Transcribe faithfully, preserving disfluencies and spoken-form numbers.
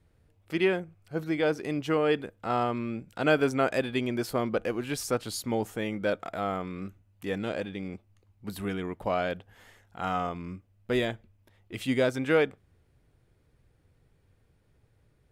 video. Hopefully you guys enjoyed. Um, I know there's no editing in this one, but it was just such a small thing that, um, yeah, no editing was really required. Um, but yeah, if you guys enjoyed,